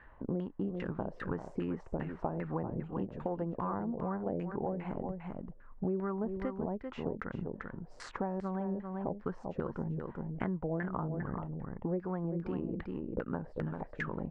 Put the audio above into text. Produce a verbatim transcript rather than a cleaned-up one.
Each of us was seized by five women, each holding arm or leg or head. We were lifted like children, straddling helpless children, and borne onward, wriggling indeed, but most ineffectually.